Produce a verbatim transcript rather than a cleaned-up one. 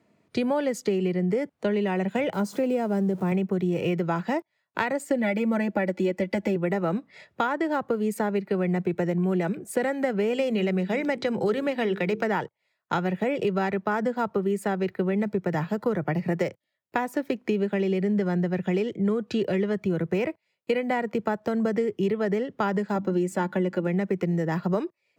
டிமோர்-லெஸ்டேயிலிருந்து தொழிலாளர்கள் ஆஸ்திரேலியா வந்து பணிபுரிய ஏதுவாக அரசு நடைமுறைப்படுத்திய திட்டத்தை விடவும் பாதுகாப்பு விசாவிற்கு விண்ணப்பிப்பதன் மூலம் சிறந்த வேலை நிலைமைகள் மற்றும் உரிமைகள் கிடைப்பதால் அவர்கள் இவ்வாறு பாதுகாப்பு விசாவிற்கு விண்ணப்பிப்பதாக கூறப்படுகிறது. பசிபிக் தீவுகளில் இருந்து வந்தவர்களில் நூற்றி எழுபத்தி ஒரு பேர் இரண்டாயிரத்தி பத்தொன்பது இருபதில் பாதுகாப்பு விசாக்களுக்கு விண்ணப்பித்திருந்ததாகவும்